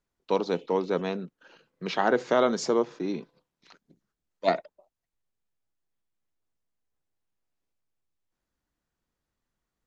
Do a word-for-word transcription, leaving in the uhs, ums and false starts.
كتار زي بتوع زمان. مش عارف فعلا السبب في ايه. ف-